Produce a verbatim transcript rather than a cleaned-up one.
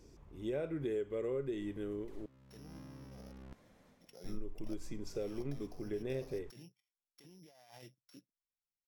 yadude barode yino no kudo sin salum do kullenete